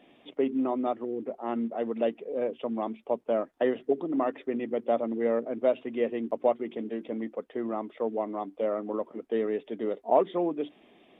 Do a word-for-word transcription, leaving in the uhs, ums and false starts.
speeding on that road, and I would like uh, some ramps put there. I have spoken to Mark Sweeney about that, and we are investigating of what we can do. Can we put two ramps or one ramp there? And we're looking at the areas to do it. Also, this